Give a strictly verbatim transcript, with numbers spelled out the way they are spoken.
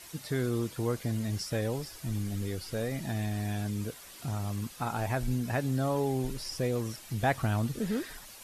to to work in, in sales in, in the U S A, and um, I hadn't had no sales background. Mm-hmm.